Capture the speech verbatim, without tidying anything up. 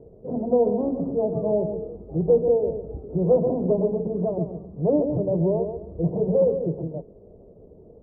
Nous, ici en France, les dockers qui refusent d'envoyer des armes montrent la voie, et c'est vrai que c'est la